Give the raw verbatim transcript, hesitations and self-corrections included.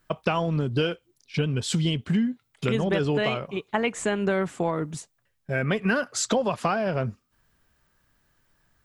Uptown de, je ne me souviens plus, le Chris nom Bertin des auteurs. Et Alexander Forbes. Euh, maintenant, ce qu'on va faire,